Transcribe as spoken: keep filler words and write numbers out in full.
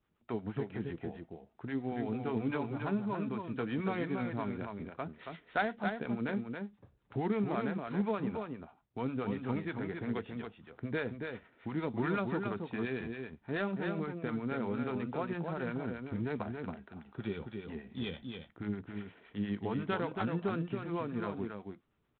또 무색해지고, 그리고 운전, 운전, 한손도 진짜 민망해지는 상황이지 않습니까? 사이판 때문에, 때문에 보름 만에 두 번이나, 번이나 원전이 정지되게 된 것이죠. 근데, 근데 우리가 몰라서, 몰라서 그렇지, 해양생물 때문에 원전이 꺼진 사례는 굉장히 많습니다. 그래요. 그래요. 예. 예. 예. 그, 그, 이 원자력 안전기술원이라고